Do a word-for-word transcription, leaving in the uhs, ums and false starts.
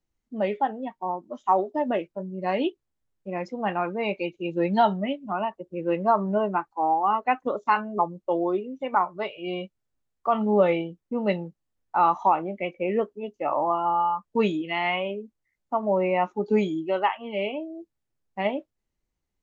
mấy phần nhỉ, có sáu hay bảy phần gì đấy. Thì nói chung là nói về cái thế giới ngầm ấy, nó là cái thế giới ngầm nơi mà có các thợ săn bóng tối sẽ bảo vệ con người human ờ, khỏi những cái thế lực như kiểu ờ, quỷ này, xong rồi ờ, phù thủy kiểu dạng như thế đấy.